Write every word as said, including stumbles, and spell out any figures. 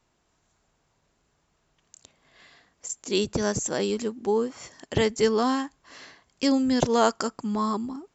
встретила свою любовь, родила и умерла как мама.